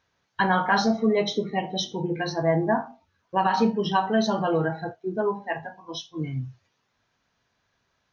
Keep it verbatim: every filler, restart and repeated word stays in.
En el cas de fullets d'ofertes públiques a venda, la base imposable és el valor efectiu de l'oferta corresponent.